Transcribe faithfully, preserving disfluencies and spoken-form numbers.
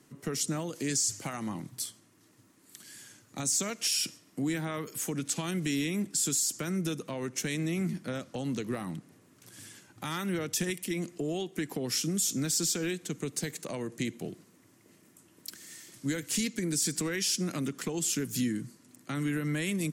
Personnel is paramount. As such, we have, for the time being, suspended our training uh, on the ground. And we are taking all precautions necessary to protect our people. We are keeping the situation under close review, and we remain in